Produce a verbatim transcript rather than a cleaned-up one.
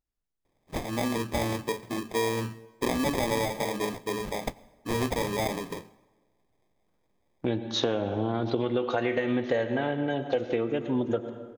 हमें मिलता है क्वेश्चन को लंबा चला जाता है दोस्तों का, यही चल रहा है मुझे। अच्छा हाँ, तो मतलब खाली टाइम में तैरना वैरना करते हो क्या तुम? मतलब